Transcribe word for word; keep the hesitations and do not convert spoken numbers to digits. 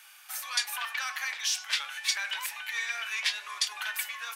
Hast du einfach gar kein Gespür. Kleine Siege erringen und du kannst wieder